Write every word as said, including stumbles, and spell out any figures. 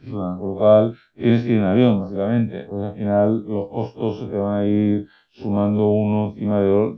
Por lo cual, tienes que ir en avión, básicamente. Pues al final los costos se te van a ir sumando uno encima de otro.